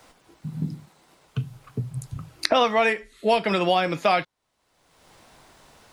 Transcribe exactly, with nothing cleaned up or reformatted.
Hello, everybody. Welcome to the Wyman Thought